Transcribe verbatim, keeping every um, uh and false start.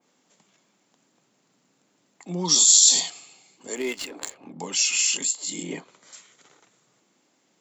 ужасы рейтинг больше шести